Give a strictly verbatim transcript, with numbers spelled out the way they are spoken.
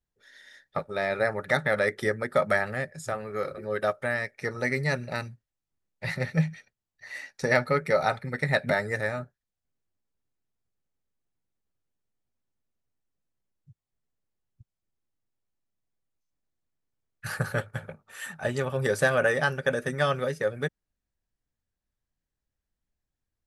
hoặc là ra một góc nào đấy kiếm mấy quả bàng ấy, xong rồi ngồi đập ra kiếm lấy cái nhân ăn. Thì em có kiểu ăn mấy cái hạt bàng như thế không? ấy nhưng mà không hiểu sao ở đấy ăn cái đấy thấy ngon quá, chị không biết.